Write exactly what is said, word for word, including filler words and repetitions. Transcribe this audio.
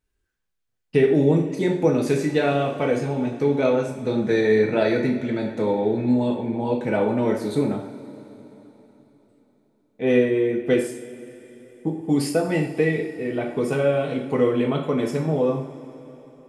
Que hubo un tiempo, no sé si ya para ese momento jugabas, donde Riot implementó un modo, un modo que era uno versus uno. Eh, pues ju- justamente eh, la cosa, el problema con ese modo